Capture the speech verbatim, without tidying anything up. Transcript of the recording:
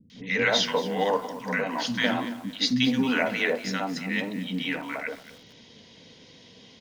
Eraso gogor horren ostean, istilu larriak izan ziren hiri horretan.